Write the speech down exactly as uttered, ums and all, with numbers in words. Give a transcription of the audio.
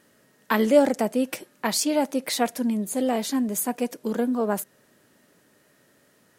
Alde horretatik, hasieratik sartu nintzela esan dezaket hurrengo bazkarian.